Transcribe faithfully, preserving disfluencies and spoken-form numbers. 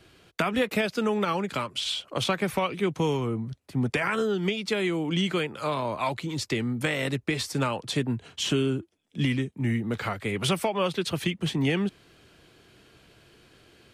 Der bliver kastet nogle navne i grams, og så kan folk jo på de moderne medier jo lige gå ind og afgive en stemme. Hvad er det bedste navn til den søde, lille, nye makakabe? Og så får man også lidt trafik på sin hjemmeside.